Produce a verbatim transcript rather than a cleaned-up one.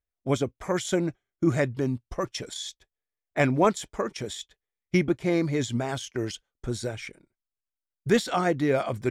was a person who had been purchased, and once purchased, he became his master's possession. This idea of the